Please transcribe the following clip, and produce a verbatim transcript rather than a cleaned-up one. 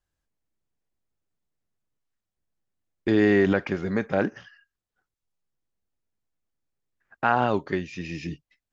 Eh, la que es de metal. Ah, ok, sí, sí, sí.